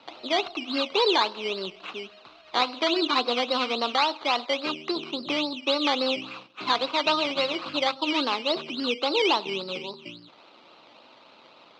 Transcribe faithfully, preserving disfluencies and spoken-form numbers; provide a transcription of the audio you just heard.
Just ঘেটে লাগিয়ে নিচ্ছি, একদমই ভাজা ভাজা হবে না বা চালটা যে একটু ফুটে উঠবে মানে সাদা সাদা হয়ে যাবে সেরকমও না, জাস্ট ঘেটে আমি লাগিয়ে নেব।